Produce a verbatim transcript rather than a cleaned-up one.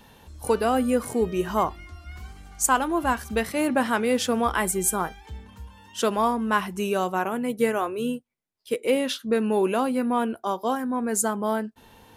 خدای خوبی ها. سلام و وقت بخیر به همه شما عزیزان. شما مهدیاوران گرامی که عشق به مولایمان آقا امام زمان